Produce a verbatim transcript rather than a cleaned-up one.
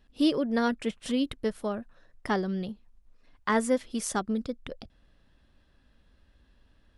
He would not retreat before calumny, as if he submitted to it.